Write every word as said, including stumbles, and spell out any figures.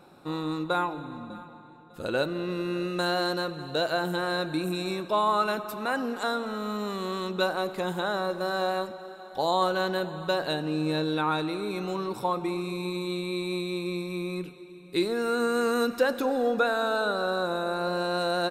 بعض فلما نبأها به قالت من أنبأك هذا قال نبأني العليم الخبير إن تتوبا